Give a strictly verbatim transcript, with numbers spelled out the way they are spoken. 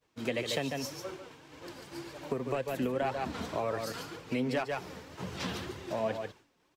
गैलेक्शन, कुर्बत, flora और Ninja और